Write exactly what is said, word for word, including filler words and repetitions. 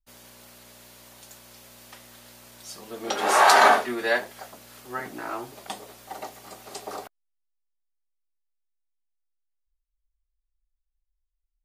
So let me just do that right now.